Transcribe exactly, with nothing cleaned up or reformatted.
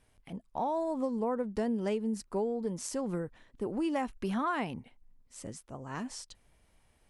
and all the Lord of Dunlavin's gold and silver that we left behind," says the last.